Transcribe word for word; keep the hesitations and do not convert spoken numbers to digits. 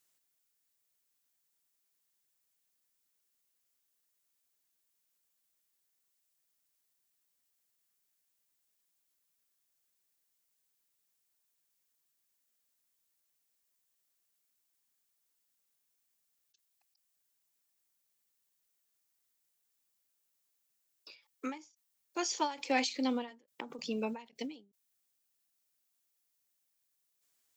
Mas posso falar que eu acho que o namorado é um pouquinho babaca também?